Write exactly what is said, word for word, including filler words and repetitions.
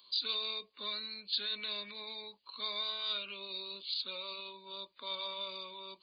पंच नमोकारो सव पाव